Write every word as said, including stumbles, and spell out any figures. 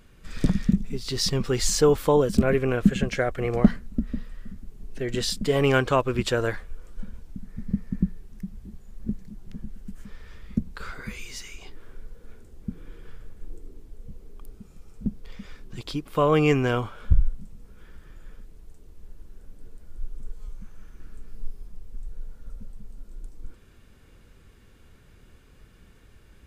is just simply so full, it's not even an efficient trap anymore. They're just standing on top of each other. Crazy. They keep falling in though.